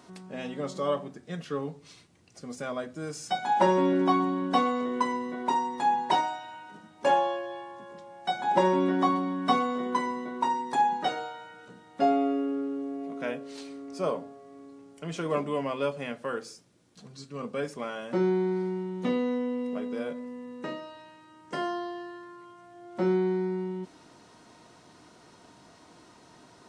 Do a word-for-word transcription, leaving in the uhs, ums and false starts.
And you're going to start off with the intro. It's going to sound like this. Okay, so let me show you what I'm doing with my left hand first. I'm just doing a bass line like that.